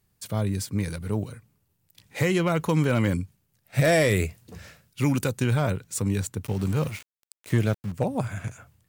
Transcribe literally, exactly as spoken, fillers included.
Sveriges mediebyråer. Hej och välkommen Benjamin. Hej. Roligt att du är här som gäst i podden Vi hörs. Kul att vara här.